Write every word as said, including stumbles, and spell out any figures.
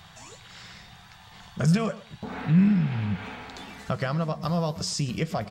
Let's do it. Mm. Okay, I'm about, I'm about to see if I can.